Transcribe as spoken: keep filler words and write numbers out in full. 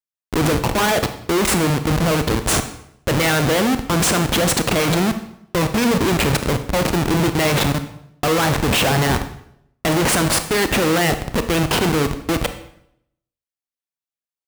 with a quiet, listening intelligence, but now and then, on some just occasion, or vivid interest or pulsing indignation, a light would shine out, as if some spiritual lamp had been kindled with